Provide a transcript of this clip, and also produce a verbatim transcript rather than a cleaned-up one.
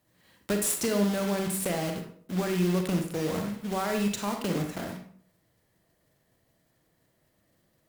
But still no one said, "What are you looking for? Why are you talking with her?"